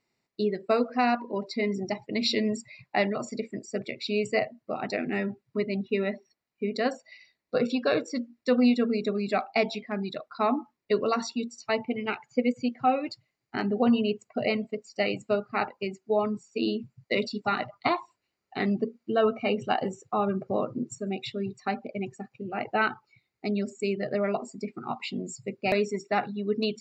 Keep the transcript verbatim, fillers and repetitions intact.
either vocab or terms and definitions. Um, lots of different subjects use it, but I don't know within Heworth who does. But if you go to w w w dot educandy dot com, it will ask you to type in an activity code, and the one you need to put in for today's vocab is one C thirty-five F, and the lowercase letters are important, so make sure you type it in exactly like that, and you'll see that there are lots of different options for phrases that you would need